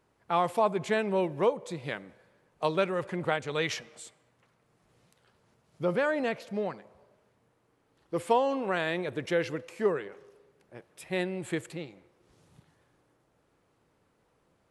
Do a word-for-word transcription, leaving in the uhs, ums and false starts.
our Father General wrote to him a letter of congratulations. The very next morning, the phone rang at the Jesuit Curia at ten fifteen.